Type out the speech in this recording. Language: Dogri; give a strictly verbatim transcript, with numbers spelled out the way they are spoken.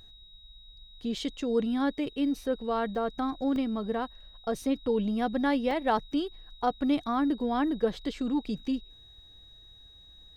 किश चोरियां ते हिंसक वारदातां होने मगरा असें टोल्लियां बनाइयै रातीं अपने आंढ गुआंढ गश्त शुरू कीती।